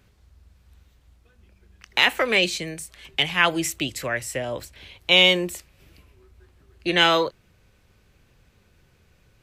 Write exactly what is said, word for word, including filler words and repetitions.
Affirmations and how we speak to ourselves. And, you know,